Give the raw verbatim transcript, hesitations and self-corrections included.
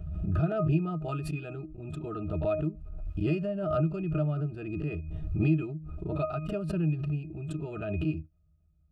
ఘన బీమా పాలసీలను ఉంచుకోవడంతో పాటు ఏదైనా అనుకోని ప్రమాదం జరిగితే మీరు ఒక అత్యవసర నిధిని ఉంచుకోవడానికి